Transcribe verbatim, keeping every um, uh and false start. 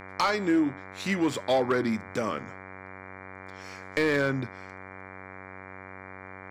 I knew he was already done. And